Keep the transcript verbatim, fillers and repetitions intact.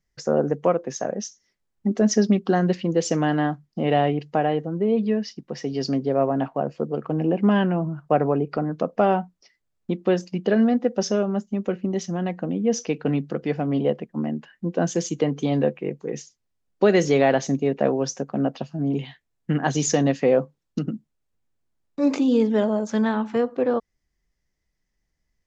del deporte, ¿sabes? Entonces mi plan de fin de semana era ir para ahí donde ellos y pues ellos me llevaban a jugar fútbol con el hermano, a jugar vóley con el papá y pues literalmente pasaba más tiempo el fin de semana con ellos que con mi propia familia, te comento. Entonces sí te entiendo que pues puedes llegar a sentirte a gusto con otra familia. Así suene feo. Sí, es verdad, sonaba feo, pero